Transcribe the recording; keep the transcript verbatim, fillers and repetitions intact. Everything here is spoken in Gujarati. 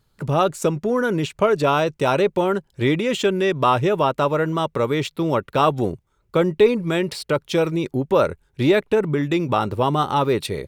ભાગ સંપૂર્ણ નિષ્ફળ જાય, ત્યારે પણ રેડિયેશનને બાહ્ય વાતાવરણમાં પ્રવેશતું અટકાવવું, કન્ટેઈનમેન્ટ સ્ટ્રક્ચરની ઉપર, રિએક્ટર બિલ્ડીંગ બાંધવામાં આવે છે.